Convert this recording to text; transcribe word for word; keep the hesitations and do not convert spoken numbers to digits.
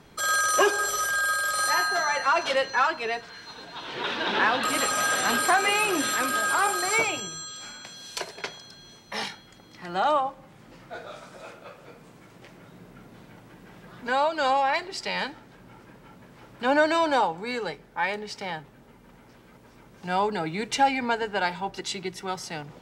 That's all right. I'll get it. I'll get it. I'll get it. I'm coming. I'm coming. Hello? No, no, I understand. No, no, no, no, really. I understand. No, no, you tell your mother that I hope that she gets well soon.